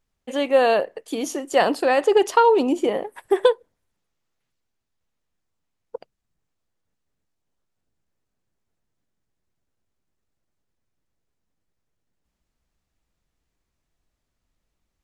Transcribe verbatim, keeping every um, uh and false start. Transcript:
这个提示讲出来，这个超明显。